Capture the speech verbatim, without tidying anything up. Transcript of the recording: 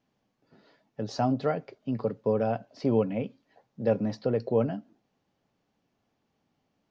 El soundtrack incorpora "Siboney" de Ernesto Lecuona.